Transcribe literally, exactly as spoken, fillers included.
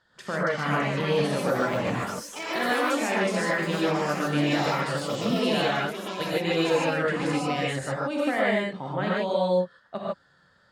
For a time, it is over at the house. And I was trying to start video more for me on social media, like videos of her introducing me as her boyfriend, Paul Michael.